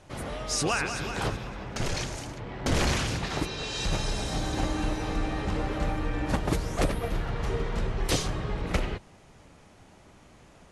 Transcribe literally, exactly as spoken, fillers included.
Slap.